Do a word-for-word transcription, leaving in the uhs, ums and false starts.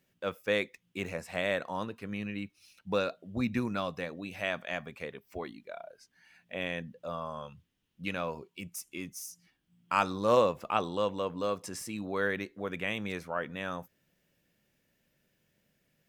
effect it has had on the community, but we do know that we have advocated for you guys. And, um, you know, it's, it's, I love, I love, love, love to see where it, where the game is right now.